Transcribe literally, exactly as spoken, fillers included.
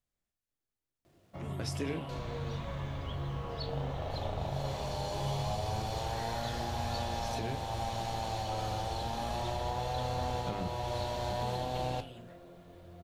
走ってる。走ってる。